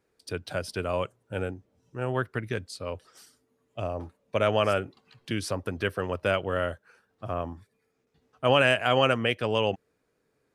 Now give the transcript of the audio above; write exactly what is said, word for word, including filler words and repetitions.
to test it out, and then you know, it worked pretty good. So, um, but I want to do something different with that, where um, I want to I want to make a little